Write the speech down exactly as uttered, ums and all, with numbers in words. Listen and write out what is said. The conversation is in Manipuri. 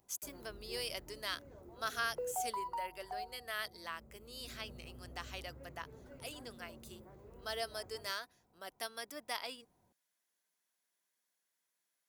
ꯁꯤꯟꯕ ꯃꯤꯑꯣꯏ ꯑꯗꯨꯅ ꯃꯍꯥꯛ ꯁꯤꯂꯤꯟꯗꯔꯒ ꯂꯣꯏꯅꯅ ꯂꯥꯛꯀꯅꯤ ꯍꯥꯏꯅ ꯑꯩꯉꯣꯟꯗ ꯍꯥꯏꯔꯛꯄꯗ ꯑꯩ ꯅꯨꯡꯉꯥꯏꯈꯤ, ꯃꯔꯝ ꯑꯗꯨꯅ ꯃꯇꯝ ꯑꯗꯨꯗ ꯑꯩ